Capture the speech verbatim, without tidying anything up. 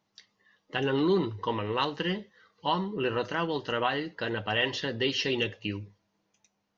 Tant en l'un com en l'altre hom li retrau el treball que en aparença deixa inactiu.